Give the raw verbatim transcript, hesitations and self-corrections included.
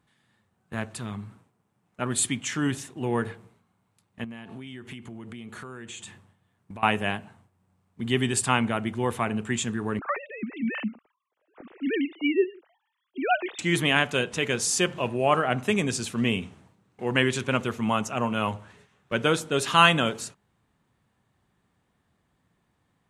that, um, that would speak truth, Lord, and that we, your people, would be encouraged by that. We give you this time, God. Be glorified in the preaching of your word. Amen. You may be seated. Excuse me, I have to take a sip of water. I'm thinking this is for me, or maybe it's just been up there for months. I don't know. But those those high notes.